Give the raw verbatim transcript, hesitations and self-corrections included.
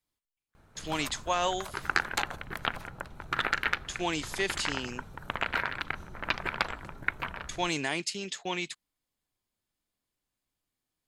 twenty twelve, twenty fifteen, twenty nineteen, twenty twenty.